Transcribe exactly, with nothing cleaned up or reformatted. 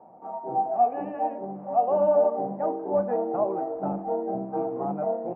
Allee, hallo, jouw woorden zouden staan. Die mannen